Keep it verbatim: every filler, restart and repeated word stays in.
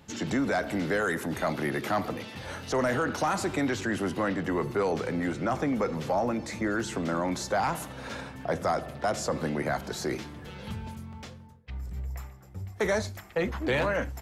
To do that can vary from company to company. So when I heard Classic Industries was going to do a build and use nothing but volunteers from their own staff, I thought that's something we have to see. Hey guys. Hey, Dan.